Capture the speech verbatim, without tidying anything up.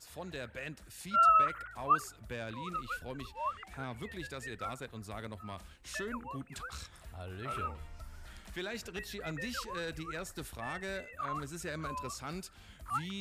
von der Band Feedback aus Berlin. Ich freue mich ja, wirklich, dass ihr da seid und sage nochmal schönen guten Tag. Hallöchen. Vielleicht, Richie, an dich äh, die erste Frage. Ähm, es ist ja immer interessant, wie